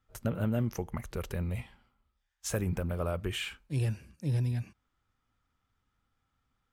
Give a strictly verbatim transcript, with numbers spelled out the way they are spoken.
Nem, nem, nem fog megtörténni. Szerintem legalábbis. Igen, igen, igen.